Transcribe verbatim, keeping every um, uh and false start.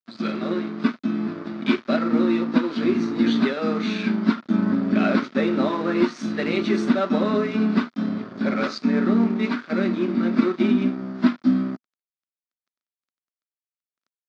ценой, и порою полжизни ждешь каждой новой встречи с тобой. Красный ромбик хранит на груди